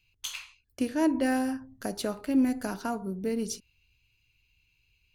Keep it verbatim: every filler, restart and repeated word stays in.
Tye ka dar ka cokke me kaka bene bedo